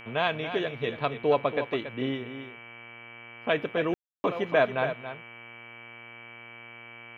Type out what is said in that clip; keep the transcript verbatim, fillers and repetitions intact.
หน้านี้ก็ยังเห็นทำตัวปกติดีใครจะไปรู้เขาคิดแบบนั้น